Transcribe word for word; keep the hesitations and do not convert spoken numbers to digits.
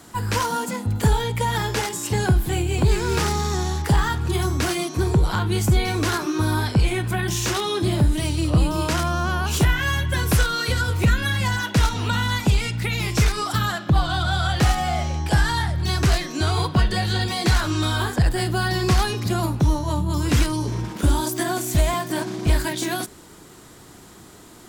Ходит только без любви. Как мне быть, ну объясни, мама, и прошу, не ври. Я танцую пьяная дома и кричу от боли. Как мне быть, ну поддержи меня, ма, с этой больной любовью. Просто света я хочу.